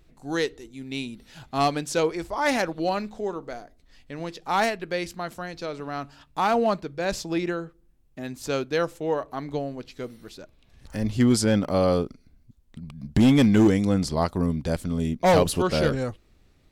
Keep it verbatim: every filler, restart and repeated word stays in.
grit that you need. Um, and so if I had one quarterback in which I had to base my franchise around, I want the best leader, and so therefore I'm going with Jacoby Brissett. And he was in uh, – being in New England's locker room definitely oh, helps with that. Oh, for sure. Yeah.